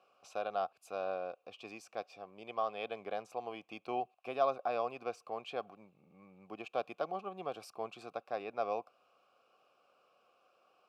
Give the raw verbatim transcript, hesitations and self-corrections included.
Serena chce ešte získať minimálne jeden Grand Slamový titul. Keď ale aj oni dve skončia, budeš to aj ty tak možno vnímať, že skončí sa taká jedna veľká